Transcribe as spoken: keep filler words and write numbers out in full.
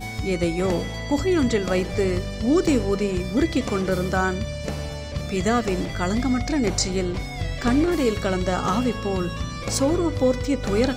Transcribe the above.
எதையோ குகையொன்றில் வைத்து ஊதி ஊதி உருக்கிக் கொண்டிருந்தான். பிதாவின் களங்கமற்ற நெற்றியில் கண்ணாடியில் கலந்த ஆவி போல் சோர்வு போர்த்திய துயர